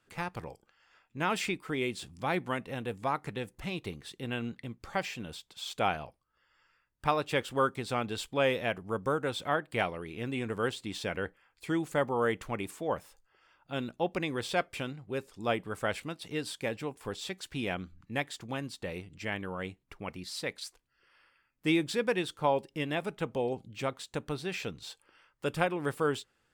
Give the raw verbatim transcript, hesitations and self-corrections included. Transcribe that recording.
capital. Now she creates vibrant and evocative paintings in an impressionist style. Palachek's work is on display at Roberta's Art Gallery in the University Center through February twenty-fourth. An opening reception with light refreshments is scheduled for six p.m. next Wednesday, January twenty-sixth. The exhibit is called Inevitable Juxtapositions. The title refers